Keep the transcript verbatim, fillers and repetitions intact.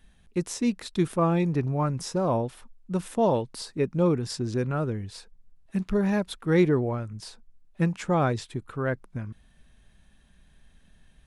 It seeks to find in oneself the faults it notices in others, and perhaps greater ones, and tries to correct them.